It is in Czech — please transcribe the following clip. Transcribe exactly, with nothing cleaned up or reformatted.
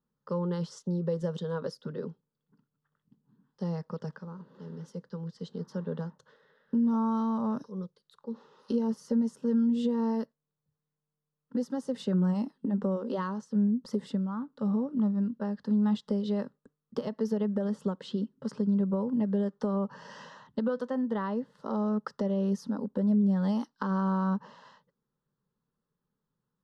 než s ní být zavřená ve studiu. To je jako taková, nevím, jestli k tomu chceš něco dodat. No, noticku. Já si myslím, že my jsme si všimli, nebo já jsem si všimla toho, nevím, jak to vnímáš ty, že ty epizody byly slabší poslední dobou, nebyly to, nebyl to ten drive, který jsme úplně měli a